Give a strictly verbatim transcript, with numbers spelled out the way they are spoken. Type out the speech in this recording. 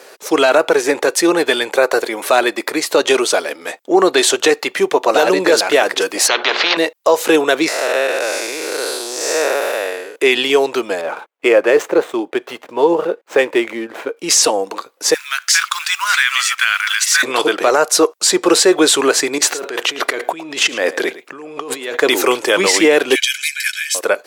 fu la rappresentazione dell'entrata trionfale di Cristo a Gerusalemme, uno dei soggetti più popolari. La lunga spiaggia di sabbia fine offre una vista e Lion de Mer, e a destra su Petite Maure, Saint-Egulf, Issambre, Saint-Max. Per continuare a visitare l'esterno del palazzo si prosegue sulla sinistra per circa quindici metri, lungo via Cavour. Di fronte a Qui noi, si erge leggermente a destra,